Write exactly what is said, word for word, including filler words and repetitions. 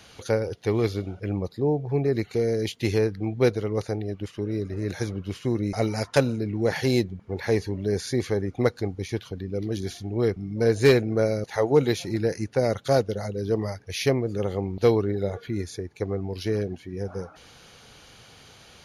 التوازن المطلوب. هنالك اجتهاد المبادرة الوطنية الدستورية اللي هي الحزب الدستوري على الأقل الوحيد من حيث الصفة اللي يتمكن باش يدخل إلى مجلس النواب، ما زال ما تحولش إلى إطار قادر على جمع الشمل رغم دور يلعب فيه السيد كمال مرجان في هذا